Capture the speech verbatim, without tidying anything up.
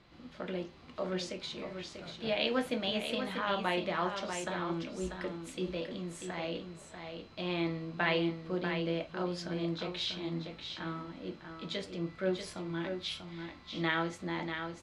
for like over six years. Over six years. Yeah, it was amazing, yeah, it was how amazing by the ultrasound, ultrasound we could see the inside, inside, and by and putting by the ozone injection, injection uh, it, uh, it just improved, it just so, improved much. so much. Now it's not now it's